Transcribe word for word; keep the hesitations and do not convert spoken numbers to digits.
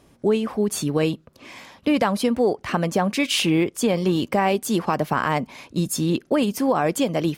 微乎其微。绿党宣布他们将支持建立该计划的法案以及为租而建的立